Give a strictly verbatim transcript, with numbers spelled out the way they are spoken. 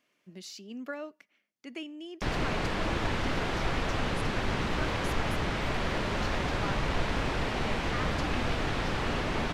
machine broke? Did they need to try to